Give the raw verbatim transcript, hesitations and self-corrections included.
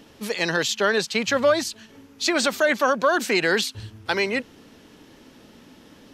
in her sternest teacher voice. She was afraid for her bird feeders. I mean, you